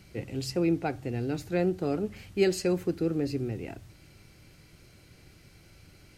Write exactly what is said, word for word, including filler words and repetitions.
el seu impacte en el nostre entorn i el seu futur més immediat.